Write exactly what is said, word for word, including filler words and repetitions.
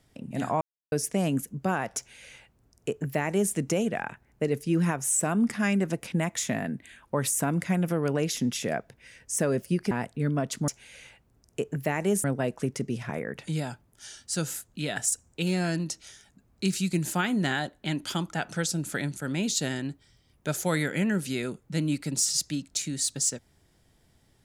and all those things. But it, that is the data, that if you have some kind of a connection or some kind of a relationship, so if you can, you're much more, it, that is more likely to be hired. Yeah. So f- yes. And if you can find that and pump that person for information before your interview, then you can speak to specific.